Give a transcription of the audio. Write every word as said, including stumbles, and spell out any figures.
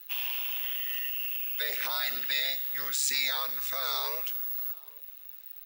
Behind me, you see unfurled